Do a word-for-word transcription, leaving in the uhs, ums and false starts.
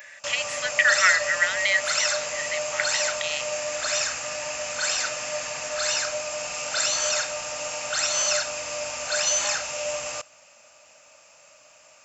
Kate slipped her arm around Nancy as they walked to the gate.